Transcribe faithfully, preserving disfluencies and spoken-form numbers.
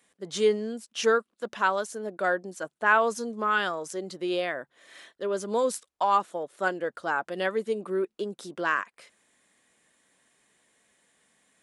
The jinns jerked the palace and the gardens a thousand miles into the air. There was a most awful thunderclap, and everything grew inky black.